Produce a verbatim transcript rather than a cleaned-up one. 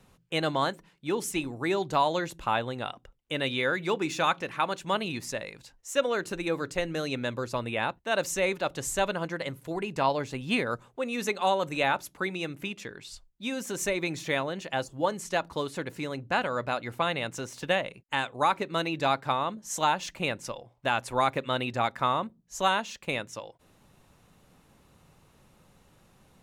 In a month, you'll see real dollars piling up. In a year, you'll be shocked at how much money you saved. Similar to the over ten million members on the app that have saved up to seven hundred forty dollars a year when using all of the app's premium features. Use the Savings Challenge as one step closer to feeling better about your finances today at rocketmoney.com slash cancel. That's rocketmoney.com slash cancel.